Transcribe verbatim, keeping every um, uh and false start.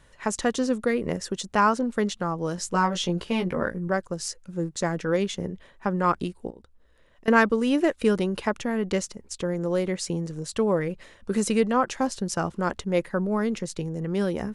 has touches of greatness which a thousand French novelists, lavishing candor and reckless of exaggeration, have not equaled. And I believe that Fielding kept her at a distance during the later scenes of the story, because he could not trust himself not to make her more interesting than Amelia.